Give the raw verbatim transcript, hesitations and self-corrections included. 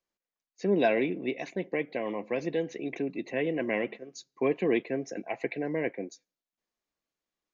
Similarly, the ethnic breakdown of residents include Italian Americans, Puerto Ricans, and African Americans.